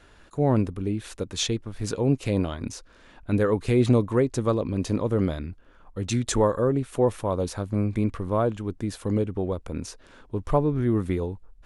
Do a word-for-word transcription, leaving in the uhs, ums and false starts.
Corn the belief that the shape of his own canines and their occasional great development in other men are due to our early forefathers having been provided with these formidable weapons will probably reveal